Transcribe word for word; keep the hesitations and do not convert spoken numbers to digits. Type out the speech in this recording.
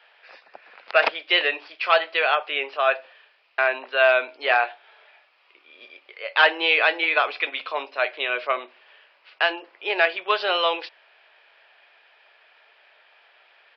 but he didn't. He tried to do it out the inside, and um, yeah, I knew I knew that was going to be contact, you know, from, and you know he wasn't along.